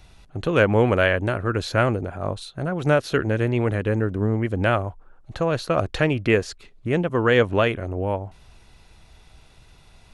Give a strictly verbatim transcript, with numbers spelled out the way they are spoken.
Until that moment I had not heard a sound in the house, and I was not certain that anyone had entered the room even now, until I saw a tiny disc, the end of a ray of light on the wall.